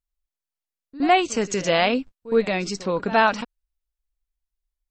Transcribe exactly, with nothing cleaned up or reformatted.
Later today, we're going to talk about